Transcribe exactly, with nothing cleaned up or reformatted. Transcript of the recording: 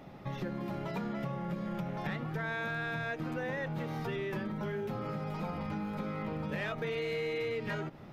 and cry to let you see them through. There'll be no